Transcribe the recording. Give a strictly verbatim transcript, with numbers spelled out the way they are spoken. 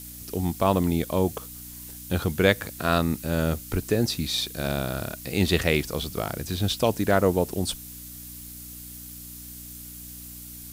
op een bepaalde manier ook een gebrek aan uh, pretenties uh, in zich heeft, als het ware. Het is een stad die daardoor wat ons